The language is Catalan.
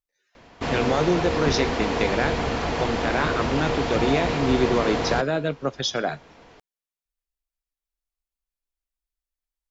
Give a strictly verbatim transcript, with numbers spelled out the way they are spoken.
El mòdul de projecte integrat comptarà amb una tutoria individualitzada del professorat.